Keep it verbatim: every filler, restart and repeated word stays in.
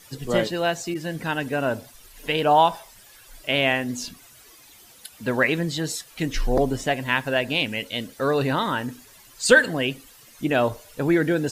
potentially right. last season kind of going to fade off. And the Ravens just controlled the second half of that game. And, and early on, certainly, you know, if we were doing this